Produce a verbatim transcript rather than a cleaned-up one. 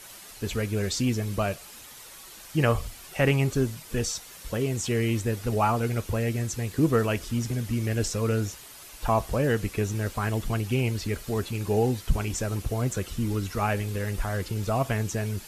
this regular season. But, you know, heading into this play-in series that the Wild are going to play against Vancouver, like, he's going to be Minnesota's top player, because in their final twenty games, he had fourteen goals, twenty-seven points. Like, he was driving their entire team's offense. And